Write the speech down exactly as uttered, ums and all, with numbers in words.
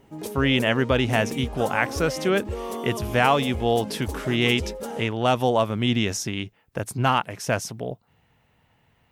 free and everybody has equal access to it, it's valuable to create a level of immediacy that's not accessible.